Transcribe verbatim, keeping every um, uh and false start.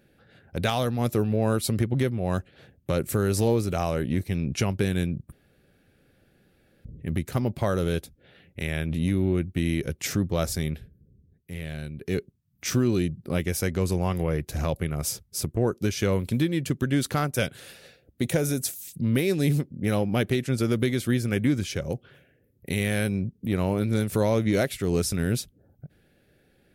a dollar a month or more. Some people give more, but for as low as a dollar, you can jump in and, and become a part of it. And you would be a true blessing. And it truly, like I said, goes a long way to helping us support the show and continue to produce content, because it's mainly, you know, my patrons are the biggest reason I do the show. And, you know, and then for all of you extra listeners,